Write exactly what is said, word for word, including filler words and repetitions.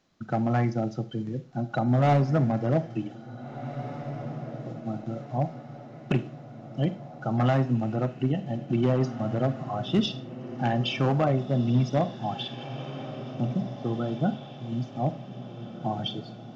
Kamala is also Priya, and Kamala is the mother of Priya. Mother of Priya, right? Kamala is the mother of Priya, and Priya is mother of Ashish, and Shobha is the niece of Ashish. Okay, Shobha is the niece of Ashish.